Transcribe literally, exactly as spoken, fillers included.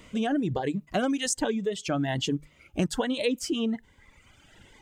the enemy, buddy. And let me just tell you this, Joe Manchin. In twenty eighteen,